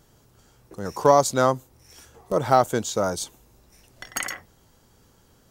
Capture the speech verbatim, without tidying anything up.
Going across now, about half inch size.